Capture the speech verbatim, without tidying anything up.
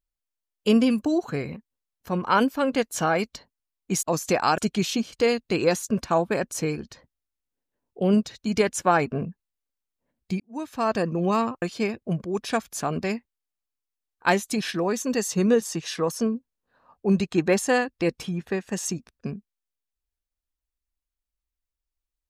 In dem Buche Vom Anfang der Zeit ist aus der Art die Geschichte der ersten Taube erzählt und die der zweiten, die Urvater Noah Arche um Botschaft sandte, als die Schleusen des Himmels sich schlossen und die Gewässer der Tiefe versiegten.